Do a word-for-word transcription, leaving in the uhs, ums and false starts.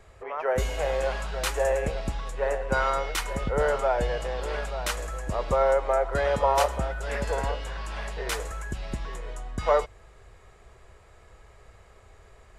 Drake, Cam, Jay, Jay Don, everybody, my bird, my grandma, my grandma, yeah.